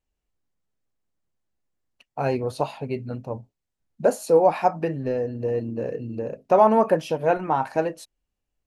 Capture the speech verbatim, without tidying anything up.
ايوه صح جدا طبعا. بس هو حب ال ال ال ال طبعا هو كان شغال مع خالد.